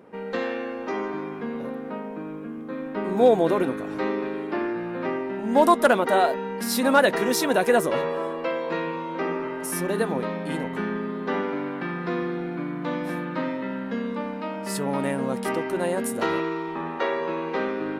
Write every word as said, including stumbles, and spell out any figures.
もう戻るのか。戻ったらまた死ぬまで苦しむだけだぞ。それでもいいのか。少年は奇特なやつだな。